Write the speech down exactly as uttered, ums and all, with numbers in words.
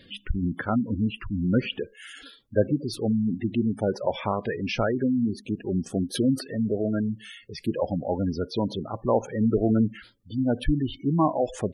nicht tun kann und nicht tun möchte. Da geht es um gegebenenfalls auch harte Entscheidungen, es geht um Funktionsänderungen, es geht auch um Organisations- und Ablaufänderungen, die natürlich immer auch